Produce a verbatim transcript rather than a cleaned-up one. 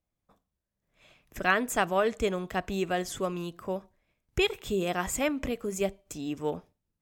Franz a volte non capiva il suo amico, perché era sempre così attivo.